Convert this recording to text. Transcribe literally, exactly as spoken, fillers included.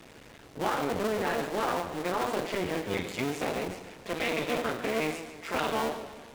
While you're doing that as well, you can also change your view settings to make a different base, treble,